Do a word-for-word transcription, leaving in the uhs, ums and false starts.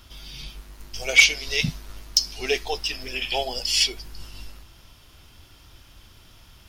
Dans la cheminée brûlait continuellement un feu.